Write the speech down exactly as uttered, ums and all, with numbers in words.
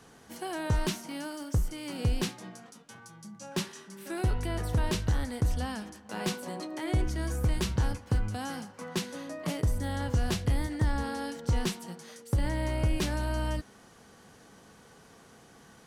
For us you'll see, fruit gets ripe and it's love bites and angels sit up above. It's never enough just to say you're